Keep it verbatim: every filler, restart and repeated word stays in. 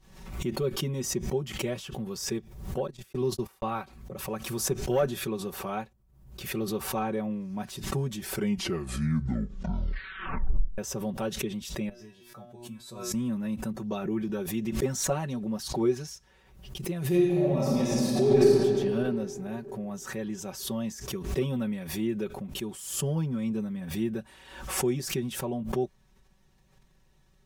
E estou aqui nesse podcast com você, Pode Filosofar, para falar que você pode filosofar, que filosofar é uma atitude frente à vida. Essa vontade que a gente tem às vezes de ficar um pouquinho sozinho, né, em tanto barulho da vida e pensar em algumas coisas que tem a ver com as minhas escolhas cotidianas, né, com as realizações que eu tenho na minha vida, com o que eu sonho ainda na minha vida. Foi isso que a gente falou um pouco